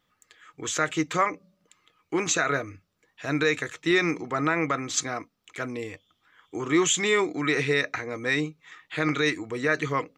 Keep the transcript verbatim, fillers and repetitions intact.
usaki thong unsarem Henry kaktin ubanang ban sngap kanni urius niu uli he hangamei Henry ubayat hong